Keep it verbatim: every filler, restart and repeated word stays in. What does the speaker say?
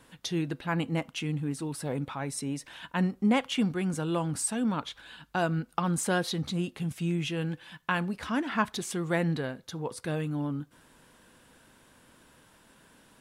to the planet Neptune, who is also in Pisces. And Neptune brings along so much um, uncertainty, confusion, and we kind of have to surrender to what's going on.